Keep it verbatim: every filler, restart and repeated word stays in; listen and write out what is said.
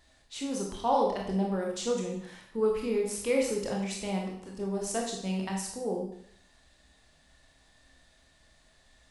She was appalled at the number of children who appeared scarcely to understand that there was such a thing as school.